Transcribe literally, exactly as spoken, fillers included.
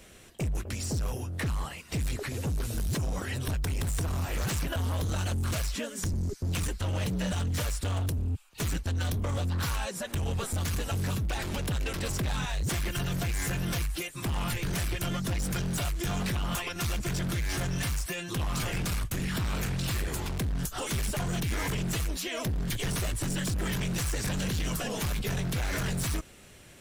It would be so kind if you could open the door and let me inside. You're asking a whole lot of questions. Is it the way that I'm dressed up? Is it the number of eyes? I knew it was something. I'll come back with a new disguise. Take another face and make it mine. Making a replacement of your kind. Another picture creature next in line. Behind you. Oh, you saw it through me, didn't you? Your senses are screaming, this isn't a human. Oh, I'm getting better and